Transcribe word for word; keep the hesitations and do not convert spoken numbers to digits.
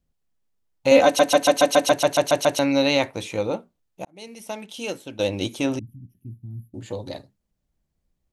E, aç aç aç aç aç aç aç aç aç aç açanlara yaklaşıyordu. Ya benim lisem iki yıl sürdü önünde. iki yıl sürmüş oldu yani.